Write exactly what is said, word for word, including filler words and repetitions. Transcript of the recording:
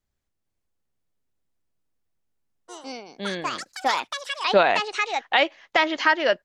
嗯嗯，对对，哎，但是他这个，哎，但是他这个